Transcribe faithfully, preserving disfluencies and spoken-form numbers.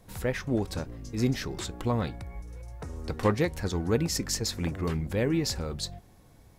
fresh water is in short supply. The project has already successfully grown various herbs